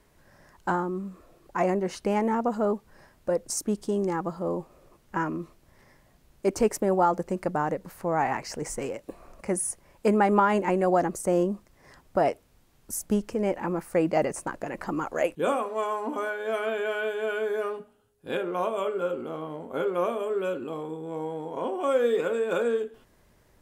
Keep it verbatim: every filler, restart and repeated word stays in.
Um, I understand Navajo, but speaking Navajo, um, it takes me a while to think about it before I actually say it. Because in my mind, I know what I'm saying, but speaking it, I'm afraid that it's not going to come out right.